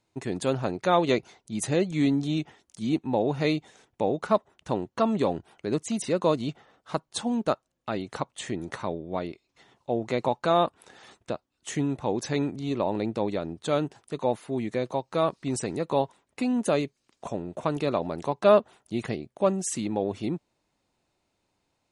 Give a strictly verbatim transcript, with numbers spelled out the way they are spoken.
權進行交易，而且願意以武器、補給同金融嚟到支持一個以核衝突危及全球為傲嘅國家。川普稱伊朗領導人將一個富裕嘅國家變成一個經濟窮困嘅流民國家，以其軍事冒險